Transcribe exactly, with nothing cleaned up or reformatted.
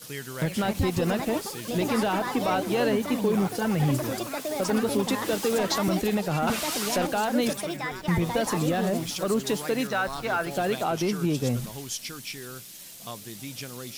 घटना खेदजनक है, लेकिन राहत की बात यह रही कि कोई नुकसान नहीं हुआ। सदन को सूचित करते हुए रक्षा मंत्री ने कहा, सरकार ने इस गंभीरता से लिया है और उच्च स्तरीय जांच के आधिकारिक आदेश दिए गए हैं।